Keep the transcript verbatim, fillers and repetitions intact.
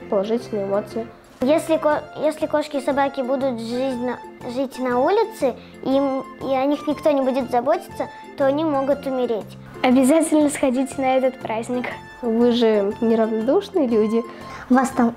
положительные эмоции. Если, ко если кошки и собаки будут жить на, жить на улице, им, и о них никто не будет заботиться, то они могут умереть. Обязательно сходите на этот праздник. Вы же неравнодушные люди. Вас там